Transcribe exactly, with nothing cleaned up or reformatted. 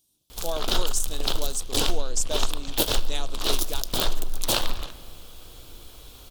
far worse than it was before, especially now that they've got